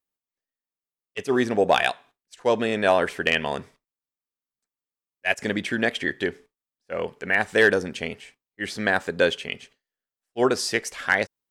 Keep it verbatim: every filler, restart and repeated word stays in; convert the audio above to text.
It's a reasonable buyout. It's twelve million dollars for Dan Mullen. That's going to be true next year, too. So the math there doesn't change. Here's some math that does change. Florida's sixth highest